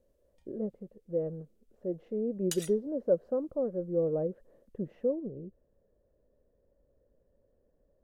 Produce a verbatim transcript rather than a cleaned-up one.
Let it, then, said she, be the business of some part of your life to show me